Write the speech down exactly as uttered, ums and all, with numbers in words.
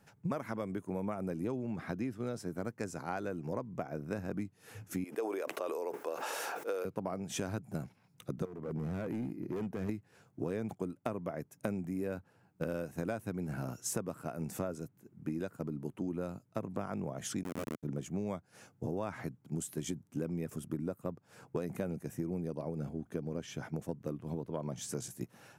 مرحبا بكم ومعنا اليوم. حديثنا سيتركز على المربع الذهبي في دوري أبطال أوروبا. طبعا شاهدنا الدور النهائي ينتهي وينقل أربعة أندية، ثلاثة منها سبق أن فازت بلقب البطولة أربعة وعشرين مرة في المجموع، وواحد مستجد لم يفز باللقب، وإن كان الكثيرون يضعونه كمرشح مفضل وهو طبعا مانشستر سيتي.